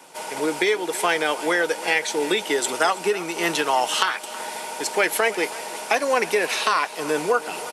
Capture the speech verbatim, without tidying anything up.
And we'll be able to find out where the actual leak is without getting the engine all hot. Because quite frankly, I don't want to get it hot and then work on it.